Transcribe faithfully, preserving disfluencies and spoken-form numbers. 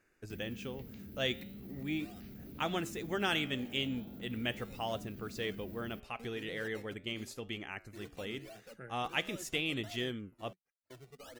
residential. Like we, I want to say we're not even in in metropolitan per se, but we're in a populated area where the game is still being actively played. Uh, I can stay in a gym up